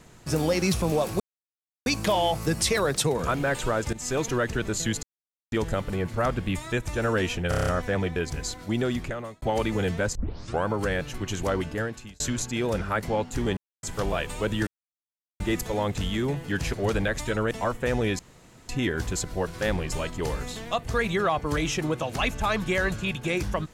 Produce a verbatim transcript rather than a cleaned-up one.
and ladies from what we call the Territory. I'm Max Risden, sales director at the Sioux Steel Company, and proud to be fifth generation in our family business. We know you count on quality when investing in Farm or Ranch, which is why we guarantee Sioux Steel and high-quality two inches for life. Whether your gates belong to you, your ch- or the next generation, our family is here to support families like yours. Upgrade your operation with a lifetime guaranteed gate from